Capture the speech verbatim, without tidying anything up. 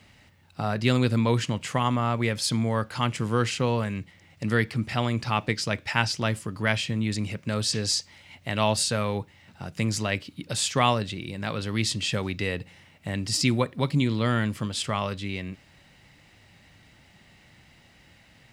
uh, dealing with emotional trauma. We have some more controversial and, and very compelling topics like past life regression using hypnosis, and also uh, things like astrology. And that was a recent show we did. And to see what, what can you learn from astrology. And